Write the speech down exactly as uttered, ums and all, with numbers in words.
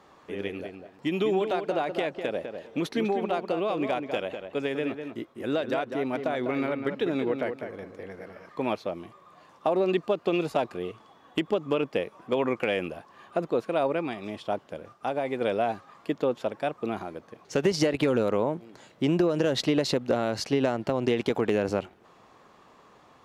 ಇದರಿಂದ ಹಿಂದೂ ಓಟ್ ಹಾಕೋದು ಹಾಕಿ ಹಾಕ್ತಾರೆ, ಮುಸ್ಲಿಂ ಓಟ್ ಹಾಕಿದ್ರು ಅವ್ನಿಗೆ ಹಾಕ್ತಾರೆ. ಎಲ್ಲ ಜಾತಿ ಮತ ಇವರನ್ನೆಲ್ಲ ಬಿಟ್ಟು ನನಗೆ ಓಟ್ ಹಾಕ್ತಾರೆ ಅಂತ ಹೇಳಿದ್ದಾರೆ ಕುಮಾರಸ್ವಾಮಿ. ಅವ್ರದ್ದೊಂದು ಇಪ್ಪತ್ತೊಂದ್ರೆ ಸಾಕ್ರಿ, ಇಪ್ಪತ್ತು ಬರುತ್ತೆ ಗೌಡ್ರ ಕಡೆಯಿಂದ, ಅದಕ್ಕೋಸ್ಕರ ಅವರೇ ನೆಕ್ಸ್ಟ್ ಆಗ್ತಾರೆ. ಹಾಗಾಗಿದ್ರಲ್ಲ ಕಿತ್ತೋದು ಸರ್ಕಾರ ಪುನಃ ಆಗುತ್ತೆ. ಸತೀಶ್ ಜಾರಕಿಹೊಳಿ ಅವರು ಹಿಂದೂ ಅಂದರೆ ಅಶ್ಲೀಲ ಶಬ್ದ ಅಶ್ಲೀಲ ಅಂತ ಒಂದು ಹೇಳಿಕೆ ಕೊಟ್ಟಿದ್ದಾರೆ ಸರ್.